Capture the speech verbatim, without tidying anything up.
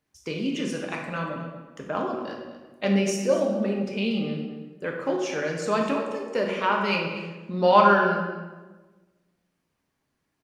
stages of economic development, and they still maintain their culture. And so I don't think that having modern